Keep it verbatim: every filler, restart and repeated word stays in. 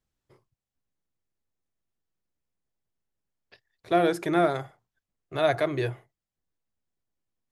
Claro, es que nada, nada cambia.